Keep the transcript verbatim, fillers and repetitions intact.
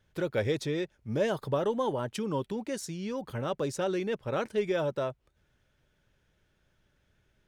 મિત્ર કહે છે, મેં અખબારોમાં વાંચ્યું નહોતું કે સી.ઈ.ઓ. ઘણા પૈસા લઈને ફરાર થઈ ગયા હતા.